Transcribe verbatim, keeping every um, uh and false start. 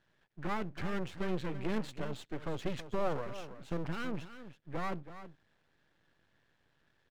God turns things against us because he's for us. Sometimes God